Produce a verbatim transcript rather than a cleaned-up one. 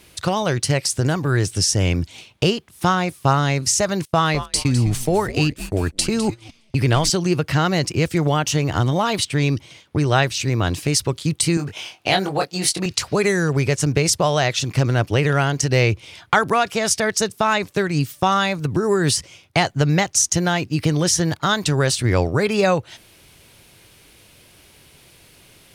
Call or text. The number is the same, eight five five, seven five two, four eight four two. You can also leave a comment if you're watching on the live stream. We live stream on Facebook, YouTube, and what used to be Twitter. We got some baseball action coming up later on today. Our broadcast starts at five thirty-five. The Brewers at the Mets tonight. You can listen on terrestrial radio.